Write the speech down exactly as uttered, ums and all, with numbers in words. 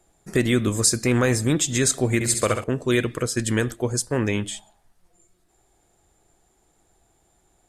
Nesse período, você tem mais vinte dias corridos para concluir o procedimento correspondente.